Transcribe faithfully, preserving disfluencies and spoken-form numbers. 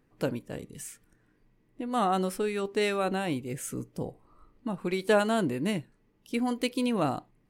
たみたいです。で、まあ、あの、そういう予定はないですと。まあ、フリーターなんでね、基本的には